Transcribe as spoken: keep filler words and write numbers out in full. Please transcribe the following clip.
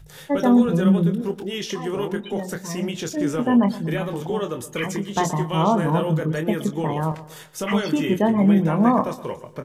В этом городе работает крупнейший в Европе коксохимический завод. Рядом с городом стратегически важная дорога Донецк-Горлов. В самой Авдеевке гуманитарная катастрофа.